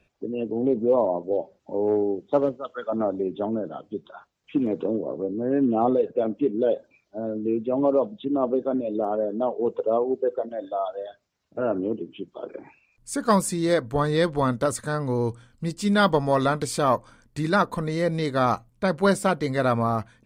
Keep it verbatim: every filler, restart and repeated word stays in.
ဒီနေ့ကုန်းလေးပြောပါပေါ့ဟိုစပတ်စပတ်ကတော့လေချောင်းနဲ့တာပြစ်တာဖြစ်နေတော့ပါပဲမင်းနားလဲတန်ပြစ်လိုက်အဲလေချောင်းကတော့ချင်းနာဘက်ကနေလာတယ်နောက်ဩတရာဦးဘက်ကနေလာတယ်အဲ့ဒါမျိုးတွေဖြစ်ပါတယ်စစ်ကောင်စီရဲ့ဘွမ်ရဲဘွမ်တပ်စခန်းကိုမြစ်ကြီးနားဗမော်လန်းတစ်လျှောက်ဒီလခုနှစ်ရက်နေ့ကတိုက်ပွဲစတင်ခဲ့တာမှာ